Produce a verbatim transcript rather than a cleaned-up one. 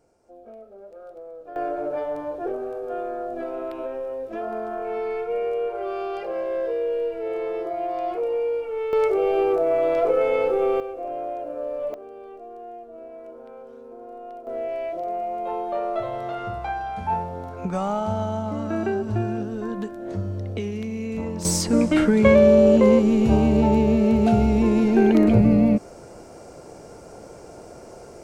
God is supreme.